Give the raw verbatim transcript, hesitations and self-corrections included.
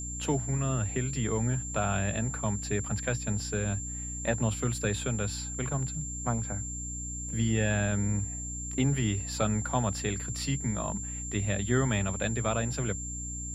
to hundrede heldige unge, der ankom til prins Christians atten-års fødselsdag i søndags. Velkommen til. Mange tak. Vi, øh, inden vi sådan kommer til kritikken om det her Euroman og hvordan det var derinde, så vil jeg